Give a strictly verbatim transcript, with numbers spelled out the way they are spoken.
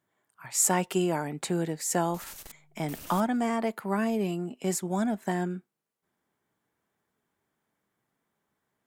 our psyche, our intuitive self, and automatic writing is one of them.